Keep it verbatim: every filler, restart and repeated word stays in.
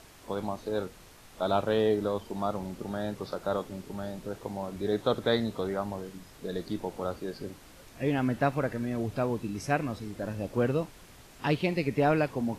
podemos hacer tal arreglo, sumar un instrumento, sacar otro instrumento. Es como el director técnico, digamos, del, del equipo, por así decirlo. Hay una metáfora que a mí me gustaba utilizar, no sé si estarás de acuerdo. Hay gente que te habla como